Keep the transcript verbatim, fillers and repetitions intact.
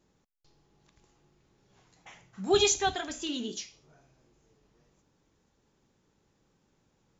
будешь петр васильевич